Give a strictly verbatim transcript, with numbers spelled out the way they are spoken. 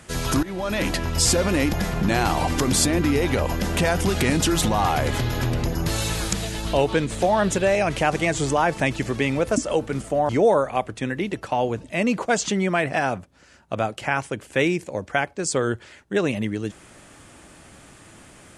three one eight, seven eight now. From San Diego, Catholic Answers Live. Open forum today on Catholic Answers Live. Thank you for being with us. Open forum, your opportunity to call with any question you might have about Catholic faith or practice or really any religion.